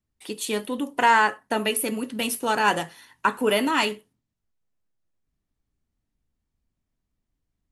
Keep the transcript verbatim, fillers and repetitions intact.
que tinha tudo pra também ser muito bem explorada. A Kurenai.